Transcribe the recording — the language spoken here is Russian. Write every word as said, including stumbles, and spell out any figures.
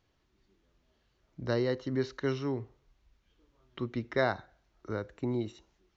да я тебе скажу тупика заткнись